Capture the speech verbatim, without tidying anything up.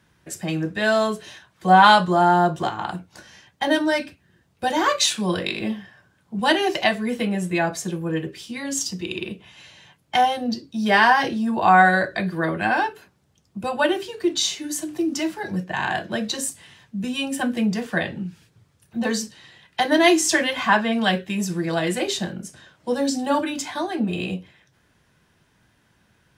It's paying the bills, blah, blah, blah. And I'm like, but actually, what if everything is the opposite of what it appears to be? And yeah, you are a grown-up, but what if you could choose something different with that? Like just being something different. There's, and then I started having like these realizations. Well, there's nobody telling me